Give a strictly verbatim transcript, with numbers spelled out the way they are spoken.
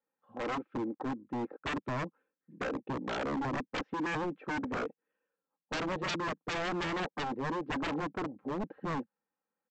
Horror film को देखकर तो डर के मारे मेरे पसीने ही छूट गए और मुझे अब लगता है मानो अंधेरी जगहों पर भूत है।